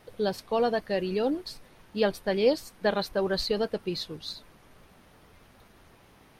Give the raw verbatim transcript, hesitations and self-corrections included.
l'Escola de Carillons i els tallers de restauració de tapissos.